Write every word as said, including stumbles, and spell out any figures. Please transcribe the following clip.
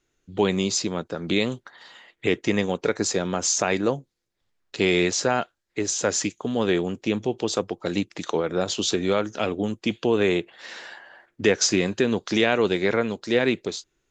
buenísima también. Eh, tienen otra que se llama Silo, que esa es así como de un tiempo posapocalíptico, ¿verdad? Sucedió al- algún tipo de, de accidente nuclear o de guerra nuclear y pues